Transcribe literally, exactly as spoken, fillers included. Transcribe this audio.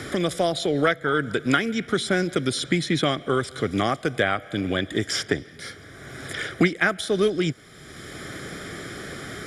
from the fossil record that ninety percent of the species on Earth could not adapt and went extinct. We absolutely